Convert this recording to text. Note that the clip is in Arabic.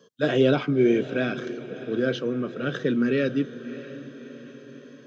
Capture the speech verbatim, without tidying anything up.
لأ هي لحم فراخ، وديها شاورما فراخ، المارية دي